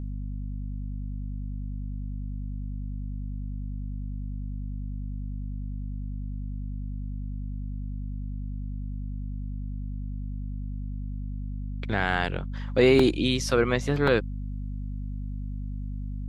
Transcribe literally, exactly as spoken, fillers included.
Claro. Oye, y y sobre me decías lo de